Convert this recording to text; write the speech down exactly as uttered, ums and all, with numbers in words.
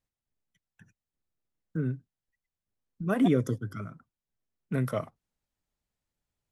うん。マリオとかかな。なんか、